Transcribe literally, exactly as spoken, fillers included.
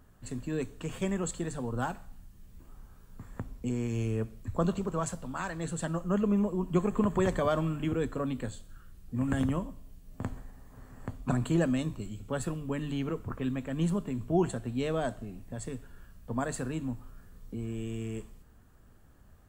el sentido de qué géneros quieres abordar, eh, cuánto tiempo te vas a tomar en eso. O sea, no, no es lo mismo. Yo creo que uno puede acabar un libro de crónicas en un año tranquilamente y puede ser un buen libro porque el mecanismo te impulsa, te lleva, te, te hace tomar ese ritmo. Eh,